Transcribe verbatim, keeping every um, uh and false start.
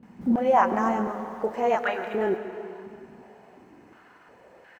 ไม่ได้อยากได้มั้งกูแค่อยากไปอยู่ที่นั่น